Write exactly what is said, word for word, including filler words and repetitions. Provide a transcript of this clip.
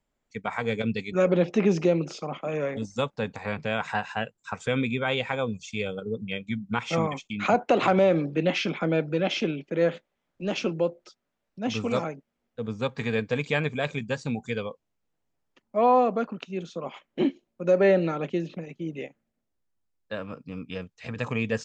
تبقى حاجه جامده لا، جدا. بنفتكس جامد الصراحه، ايوه ايوه. بالظبط، انت انت ح- ح- حرفيا بنجيب اي حاجه ونحشيها غالبا، يعني نجيب محشي اه، ونحشيه. حتى الحمام بنحشي، الحمام بنحشي الفراخ، بنحشي البط، بنحشي كل بالظبط، حاجه. بالظبط كده. انت ليك يعني في الاكل الدسم وكده بقى. اه، باكل كتير الصراحه وده باين على كيزي اكيد يعني. لا، يعني بتحب تاكل ايه